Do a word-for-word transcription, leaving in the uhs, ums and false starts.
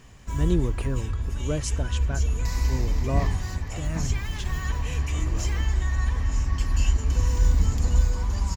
Many were killed, with the rest dashed back forward, laughing, staring at each other.